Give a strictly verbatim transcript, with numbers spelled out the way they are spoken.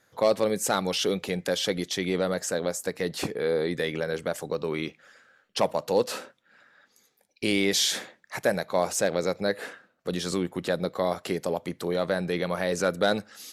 valamint számos önkéntes segítségével megszerveztek egy ideiglenes befogadói csapatot, és hát ennek a szervezetnek, vagyis az Új Kutyádnak a két alapítója, a vendégem a helyzetben.